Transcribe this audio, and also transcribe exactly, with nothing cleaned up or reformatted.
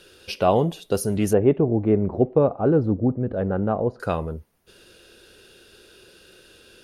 erstaunt, dass in dieser heterogenen Gruppe alle so gut miteinander auskamen.